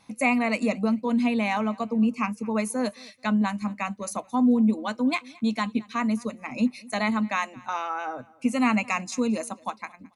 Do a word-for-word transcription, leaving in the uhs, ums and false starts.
แจ้งรายละเอียดเบื้องต้นให้แล้ว แล้วก็ตรงนี้ทางซูเปอร์ไวเซอร์กำลังทำการตรวจสอบข้อมูลอยู่ว่าตรงเนี้ยมีการผิดพลาดในส่วนไหน จะได้ทำการ เอ่อ พิจารณาในการช่วยเหลือซัปพอร์ตทาง